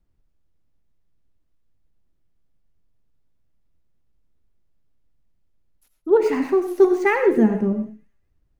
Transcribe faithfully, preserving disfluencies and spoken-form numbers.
我啥时候送扇子啊都？